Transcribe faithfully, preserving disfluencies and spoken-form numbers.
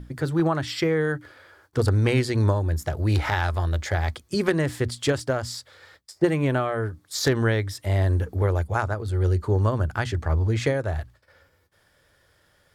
because we want to share those amazing moments that we have on the track, even if it's just us sitting in our sim rigs and we're like, wow, that was a really cool moment. I should probably share that.